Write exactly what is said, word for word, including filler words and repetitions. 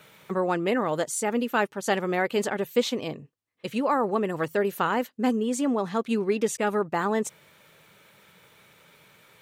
Number one mineral that seventy-five percent of Americans are deficient in. If you are a woman over thirty-five, magnesium will help you rediscover balance